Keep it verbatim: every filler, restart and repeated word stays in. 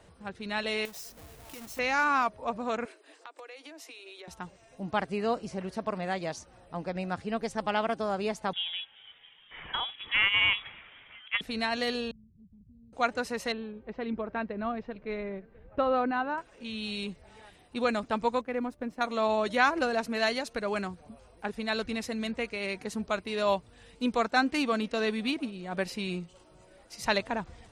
Al final es quien sea a por, a por ellos y ya está. Un partido y se lucha por medallas, aunque me imagino que esta palabra todavía está... Al final el cuartos es el, es el importante, ¿no? Es el que todo o nada y, y bueno, tampoco queremos pensarlo ya, lo de las medallas, pero bueno, al final lo tienes en mente que, que es un partido importante y bonito de vivir y a ver si, si sale cara.